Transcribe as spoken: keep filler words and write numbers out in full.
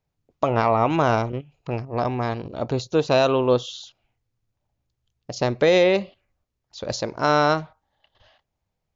pengalaman, pengalaman. Habis itu saya lulus S M P, masuk S M A,